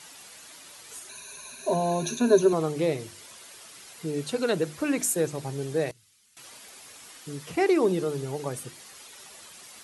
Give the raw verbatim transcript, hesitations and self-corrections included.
어 추천해 줄 만한 게 그 최근에 넷플릭스에서 봤는데 이 캐리 온이라는 영화가 있어요.